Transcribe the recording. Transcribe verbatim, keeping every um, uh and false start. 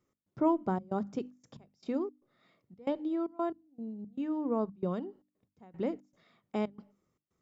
Probiotics capsule, Daneuron Neurobion Tablets, and